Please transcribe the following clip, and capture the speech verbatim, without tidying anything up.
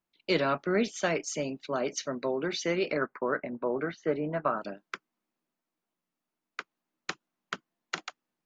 It operates sightseeing flights from Boulder City Airport in Boulder City, Nevada.